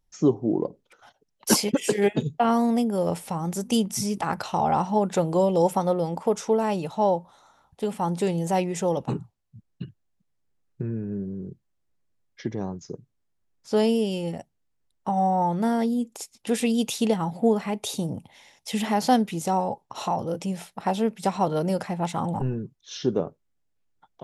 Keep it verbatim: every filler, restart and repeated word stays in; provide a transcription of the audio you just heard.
似乎了。其实，当那个房子地基打好，然后整个楼房的轮廓出来以后，这个房子就已经在预售了吧？嗯，是这样子。所以，哦，那一就是一梯两户，还挺，其实还算比较好的地方，还是比较好的那个开发商了。嗯，是的。